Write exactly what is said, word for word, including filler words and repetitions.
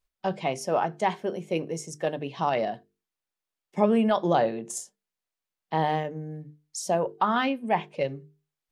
Okay, so I definitely think this is going to be higher. Probably not loads. Um, so I reckon